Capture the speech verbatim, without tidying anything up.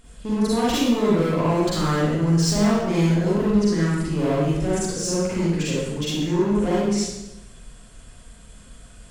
He was watching Wilbur all the time, and when the stout man opened his mouth to yell, he thrust a silk handkerchief, which he drew with lightning